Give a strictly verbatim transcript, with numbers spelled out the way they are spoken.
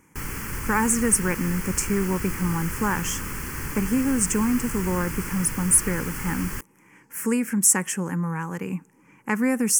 For as it is written, the two will become one flesh. But he who is joined to the Lord becomes one spirit with him. Flee from sexual immorality. Every other sin